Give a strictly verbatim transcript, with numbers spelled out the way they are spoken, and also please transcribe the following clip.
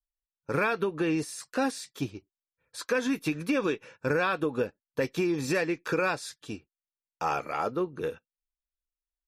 Радуга из сказки? Скажите, где вы, радуга, такие взяли краски? А радуга